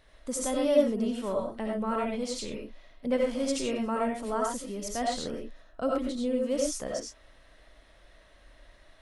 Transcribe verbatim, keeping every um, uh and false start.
The study of medieval and modern history, and of the history of modern philosophy especially, opened new vistas